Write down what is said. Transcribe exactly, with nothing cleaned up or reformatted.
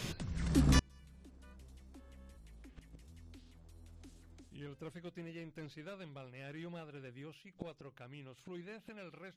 Y el tráfico tiene ya intensidad en Balneario Madre de Dios y Cuatro Caminos, fluidez en el resto